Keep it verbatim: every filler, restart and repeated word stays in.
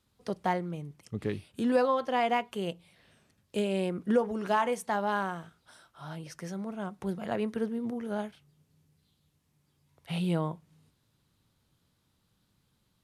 totalmente. Okay. Y luego otra era que eh, lo vulgar estaba... Ay, es que esa morra, pues baila bien, pero es bien vulgar. Y yo...